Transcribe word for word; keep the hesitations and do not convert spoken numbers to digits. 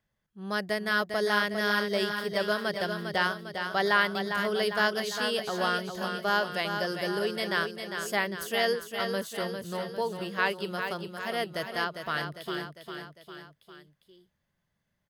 ꯃꯗꯅꯄꯥꯂꯅ ꯂꯩꯈꯤꯗꯕ ꯃꯇꯝꯗ, ꯄꯥꯂ ꯅꯤꯡꯊꯧ ꯂꯩꯕꯥꯛ ꯑꯁꯤ ꯑꯋꯥꯡ ꯊꯪꯕ ꯕꯦꯡꯒꯜꯒ ꯂꯣꯏꯅꯅ ꯁꯦꯟꯇ꯭ꯔꯦꯜ ꯑꯃꯁꯨꯡ ꯅꯣꯡꯄꯣꯛ ꯕꯤꯍꯥꯔꯒꯤ ꯃꯐꯝ ꯈꯔꯗꯇ ꯄꯥꯟꯈꯤ꯫